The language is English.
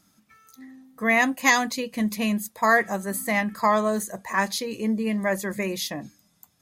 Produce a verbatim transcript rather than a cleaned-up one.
Graham County contains part of the San Carlos Apache Indian Reservation.